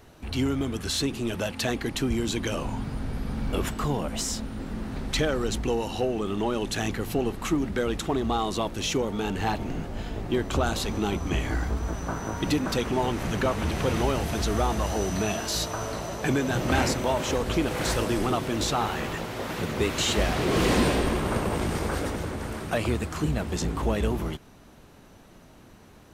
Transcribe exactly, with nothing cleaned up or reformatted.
Do you remember the sinking of that tanker two years ago? Of course. Terrorists blow a hole in an oil tanker full of crude barely twenty miles off the shore of Manhattan. Your classic nightmare. It didn't take long for the government to put an oil fence around the whole mess. And then that massive offshore cleanup facility went up inside. The big shack. I hear the cleanup isn't quite over yet.